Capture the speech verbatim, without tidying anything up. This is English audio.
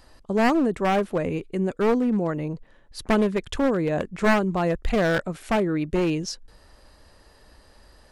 Along the driveway in the early morning spun a victoria drawn by a pair of fiery bays.